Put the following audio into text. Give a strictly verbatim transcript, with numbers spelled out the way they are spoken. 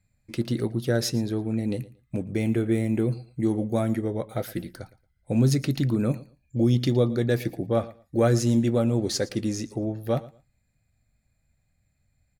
Omuzikiti ogukyasinze obunene mu bbendobendo ly'obugwanjuba bwa Afirika. Omuzikiti guno guyitibwa Gaddafi kuba gwazimbibwa n'obusakirizi obuva